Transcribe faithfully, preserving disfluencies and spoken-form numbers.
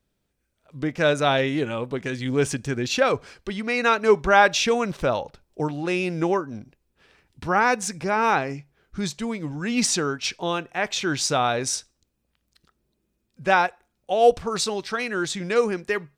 because I, you know, because you listen to the show, but you may not know Brad Schoenfeld or Lane Norton. Brad's a guy who's doing research on exercise that all personal trainers who know him, they're